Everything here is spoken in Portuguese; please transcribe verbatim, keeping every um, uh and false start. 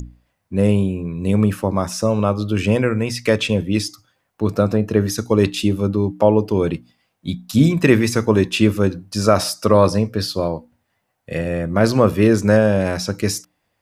nem nenhuma informação, nada do gênero, nem sequer tinha visto, portanto, a entrevista coletiva do Paulo Autuori. E que entrevista coletiva desastrosa, hein, pessoal? É, mais uma vez, né, essa questão